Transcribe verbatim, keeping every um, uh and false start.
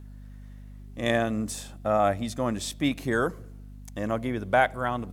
And uh, he's going to speak here, and I'll give you the background of